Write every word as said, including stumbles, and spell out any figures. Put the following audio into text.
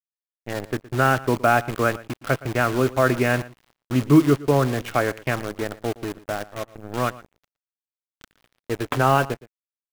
And if it's not, go back and go ahead and keep pressing down really hard again. Reboot your phone and then try your camera again, and hopefully it's back up and running. If it's not, then